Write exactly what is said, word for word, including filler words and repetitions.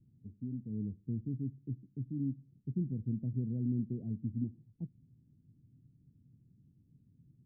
por ciento de los peces es, es, es, un, es un porcentaje realmente altísimo.